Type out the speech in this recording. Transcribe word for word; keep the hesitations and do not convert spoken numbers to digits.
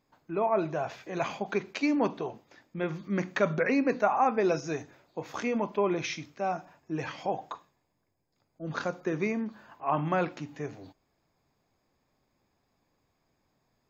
לא על דף, אלא חוקקים אותו, מקבעים את העוול הזה, הופכים אותו לשיטה, לחוק. ומכתבים עמל כתבו.